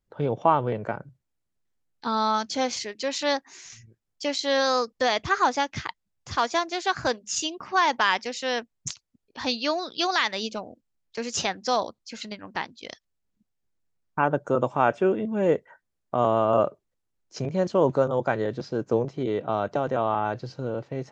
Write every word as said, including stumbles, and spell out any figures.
很有画面感。啊，确实就是就是对他好像看好像就是很轻快吧，就是很慵慵懒的一种，就是前奏，就是那种感觉。他的歌的话，就因为呃，晴天这首歌呢，我感觉就是总体呃调调啊，就是非